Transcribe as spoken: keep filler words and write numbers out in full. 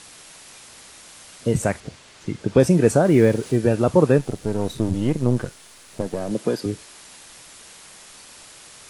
Exacto. Sí, tú puedes ingresar y ver y verla por dentro, pero subir nunca. O sea, ya no puedes subir.